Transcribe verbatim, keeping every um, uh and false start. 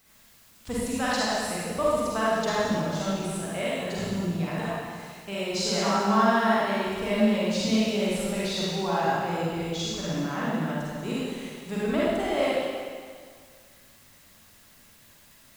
פסטיבל שעת הספר, פה פסטיבל הג'אטון הראשון בישראל, הג'אטוניאדה, שאמורה להתקיים שני סופי שבוע בשוק הנמל, בנמל תל אביב, ובאמת